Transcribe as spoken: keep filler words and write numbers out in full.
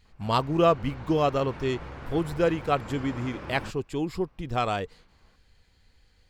মাগুরা বিজ্ঞ আদালতে ফৌজদারি কার্যবিধির একশো চৌষট্টি ধারায়